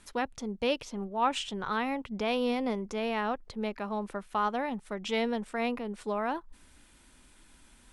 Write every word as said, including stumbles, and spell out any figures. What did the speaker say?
swept and baked and washed and ironed day in and day out to make a home for Father and for Jim and Frank and Flora.